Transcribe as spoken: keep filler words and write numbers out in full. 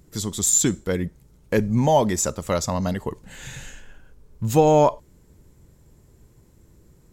Det finns också super, ett magiskt sätt att föra samman människor. Vad